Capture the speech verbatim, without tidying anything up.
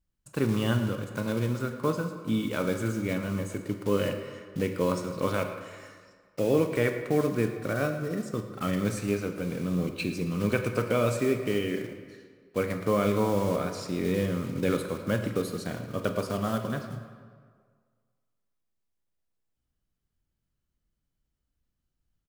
streameando, están abriendo esas cosas y a veces ganan ese tipo de, de cosas. O sea, todo lo que hay por detrás de eso a mí me sigue sorprendiendo muchísimo. Nunca te ha tocado así de que, por ejemplo, algo así de, de los cosméticos, o sea, ¿no te ha pasado nada con eso?